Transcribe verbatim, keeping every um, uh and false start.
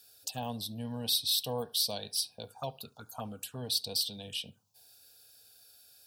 The town's numerous historic sites have helped it become a tourist destination.